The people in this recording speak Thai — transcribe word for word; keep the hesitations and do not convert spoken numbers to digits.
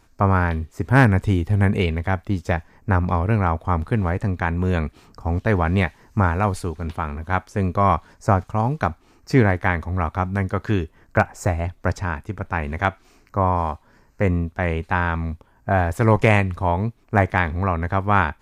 ประมาณสิบห้านาทีเท่านั้นเองนะครับที่จะนำเอาเรื่องราวความเคลื่อนไหวทางการเมืองของไต้หวันเนี่ยมาเล่าสู่กันฟังนะครับซึ่งก็สอดคล้องกับชื่อรายการของเราครับนั่นก็คือกระแสประชาธิปไตยนะครับก็เป็นไปตามสโลแกนของรายการของเรานะครับว่า